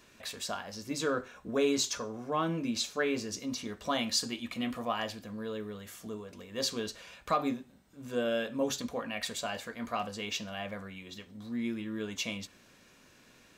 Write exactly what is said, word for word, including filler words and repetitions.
exercises. These are ways to run these phrases into your playing so that you can improvise with them really, really fluidly. This was probably the most important exercise for improvisation that I've ever used. It really, really changed.